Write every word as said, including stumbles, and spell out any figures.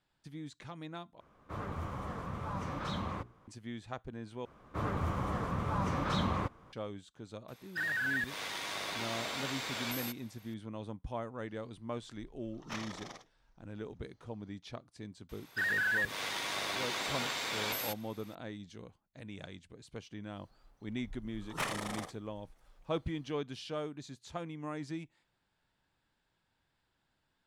Interviews coming up. Interviews happening as well. Shows, because I, I do love music. You know, I never used to do many interviews when I was on Pirate Radio. It was mostly all music and a little bit of comedy chucked in to boot, because they're great, great tonics for our modern age, or any age, but especially now. We need good music and we need to laugh. Hope you enjoyed the show. This is Tony Morazy.